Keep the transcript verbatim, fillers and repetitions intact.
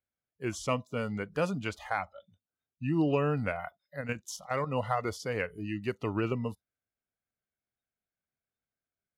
is something that doesn't just happen. You learn that, and it's, I don't know how to say it. You get the rhythm of